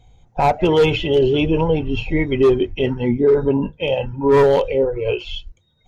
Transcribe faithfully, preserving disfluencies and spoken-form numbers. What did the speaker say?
Population is evenly distributed in the urban and rural areas.